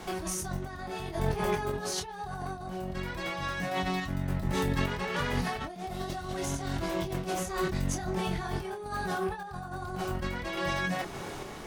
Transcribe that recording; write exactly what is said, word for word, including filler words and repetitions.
for somebody to pick up my straw. Well, don't waste time, give me sign, tell me how you wanna roll.